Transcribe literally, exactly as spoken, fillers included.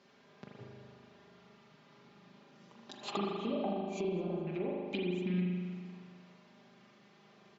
включи алексей воробьев песни